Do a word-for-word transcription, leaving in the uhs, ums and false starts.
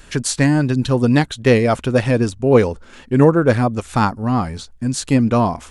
should stand until the next day after the head is boiled in order to have the fat rise and skimmed off.